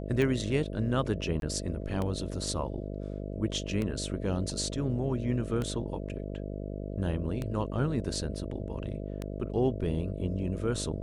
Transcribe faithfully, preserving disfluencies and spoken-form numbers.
And there is yet another genus in the powers of the soul, which genus regards a still more universal object, namely not only the sensible body, but all being in universal.